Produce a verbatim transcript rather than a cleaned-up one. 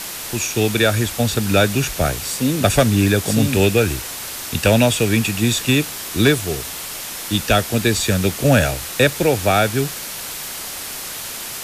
sobre a responsabilidade dos pais, sim, da família como sim. um todo ali. Então o nosso ouvinte diz que levou e está acontecendo com ela. É provável